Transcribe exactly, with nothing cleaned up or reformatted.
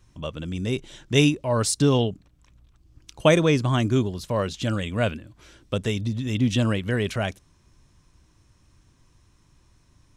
above it. I mean, they they are still quite a ways behind Google as far as generating revenue, but they do, they do generate very attractive